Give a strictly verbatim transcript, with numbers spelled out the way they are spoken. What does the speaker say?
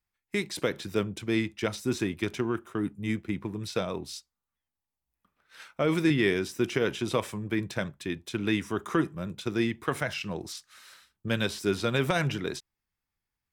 He expected them to be just as eager to recruit new people themselves. Over the years, the church has often been tempted to leave recruitment to the professionals, ministers and evangelists.